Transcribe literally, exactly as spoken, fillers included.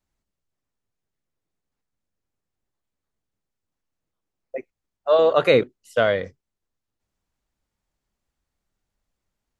Like, oh, okay. Sorry.